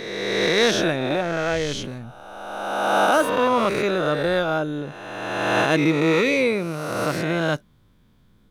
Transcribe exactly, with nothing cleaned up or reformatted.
יש להם, יש להם. אז הוא מתחיל לדבר על הדיבורים,